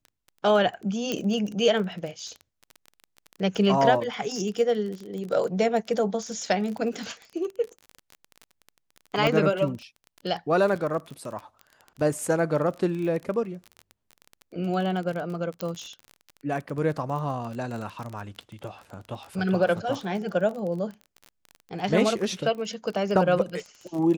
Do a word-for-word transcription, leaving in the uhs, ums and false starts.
اه لا، دي دي دي انا ما بحبهاش. لكن الكراب اه. الحقيقي كده اللي يبقى قدامك كده وباصص في عينيك وانت انا ما عايزه اجربه. جربتوش. لا. ولا انا جربته بصراحة. بس انا جربت الكابوريا. ولا انا جرب... ما جربتهاش. لا الكابوريا طعمها، لا لا لا حرام عليكي، دي تحفة تحفة ما انا ما تحفة جربتهاش، انا تحفة. عايزه اجربها والله. انا اخر مره ماشي كنت في قشطة. شرم الشيخ كنت عايزه طب اجربها بس.